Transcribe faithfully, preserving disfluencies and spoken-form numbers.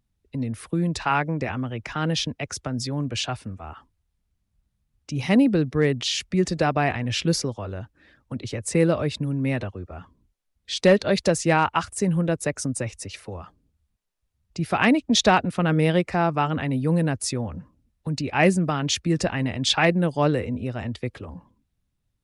in den frühen Tagen der amerikanischen Expansion beschaffen war. Die Hannibal Bridge spielte dabei eine Schlüsselrolle und ich erzähle euch nun mehr darüber. Stellt euch das Jahr achtzehnhundertsechsundsechzig vor. Die Vereinigten Staaten von Amerika waren eine junge Nation und die Eisenbahn spielte eine entscheidende Rolle in ihrer Entwicklung.